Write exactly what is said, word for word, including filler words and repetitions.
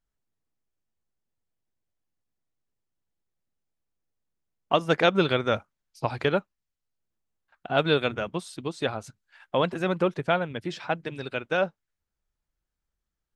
قصدك قبل الغردقه، صح كده؟ قبل الغردقه، بص بص يا حسن. هو انت زي ما انت قلت فعلا، ما فيش حد من الغردقه